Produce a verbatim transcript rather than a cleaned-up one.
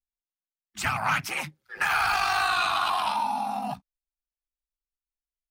Dorothy, no!